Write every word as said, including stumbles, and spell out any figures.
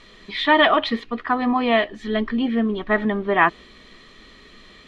Szare oczy spotkały moje z lękliwym, niepewnym wyrazem.